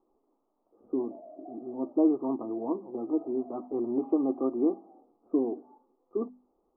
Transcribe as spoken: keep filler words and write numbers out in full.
So multiply this one by one. We are going to use that elimination method here. So two